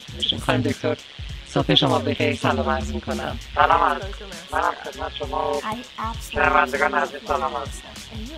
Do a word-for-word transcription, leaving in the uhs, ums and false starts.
خانم دکتر صبح شما بخیر، سلام عرض میکنم. سلام عرض. منم خدمت شما شنوندگان عزیز سلام عرض.